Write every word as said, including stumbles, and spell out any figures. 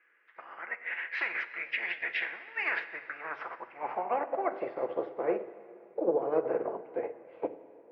stare să explicești de ce nu este bine să fugim în fundul curții sau să stai cu oala de noapte.